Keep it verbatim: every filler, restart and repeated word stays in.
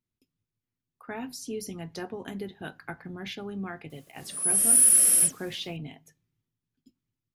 Crafts using a double-ended hook are commercially marketed as Crowhook and Crochet-Knit.